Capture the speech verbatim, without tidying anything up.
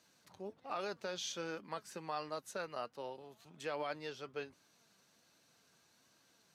Ale też maksymalna cena to działanie, żeby